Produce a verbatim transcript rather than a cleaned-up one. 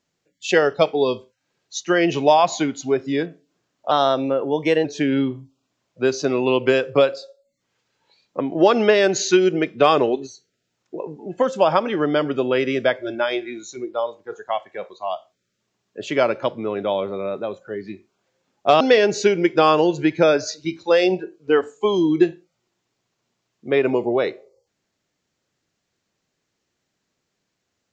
share a couple of strange lawsuits with you. Um, we'll get into this in a little bit, but um, one man sued McDonald's. Well, first of all, how many remember the lady back in the nineties who sued McDonald's because her coffee cup was hot? And she got a couple million dollars out of that. That was crazy. Uh, one man sued McDonald's because he claimed their food made him overweight.